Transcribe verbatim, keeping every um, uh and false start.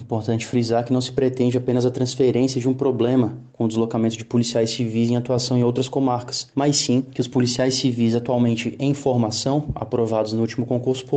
Importante frisar que não se pretende apenas a transferência de um problema com o deslocamento de policiais civis em atuação em outras comarcas, mas sim que os policiais civis atualmente em formação, aprovados no último concurso